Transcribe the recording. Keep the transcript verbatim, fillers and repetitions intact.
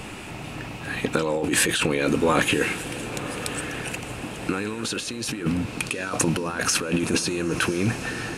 That'll all be fixed when we add the black here. Now you'll notice there seems to be a gap of black thread you can see in between.